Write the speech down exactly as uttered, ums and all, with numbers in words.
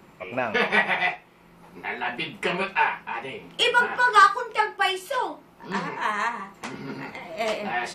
Nang. Nalatid ka mo, ah, ate. Ibang pagakon kang paiso. Ah, ah.